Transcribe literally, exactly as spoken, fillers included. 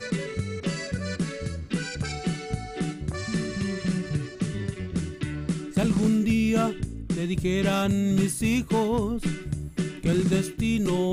Si algún día te dijeran mis hijos que el destino